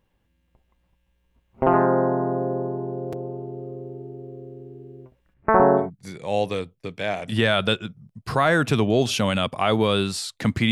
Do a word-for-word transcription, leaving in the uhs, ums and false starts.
All the the bad. Yeah, the, prior to the Wolves showing up, I was competing